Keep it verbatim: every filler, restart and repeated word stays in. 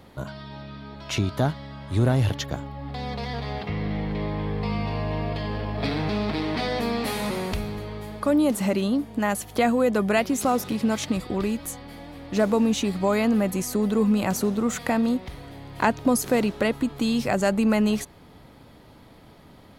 Číta Juraj Hrčka. Koniec hry nás vťahuje do bratislavských nočných ulic, žabomyších vojen medzi súdruhmi a súdružkami, atmosféry prepitých a zadimených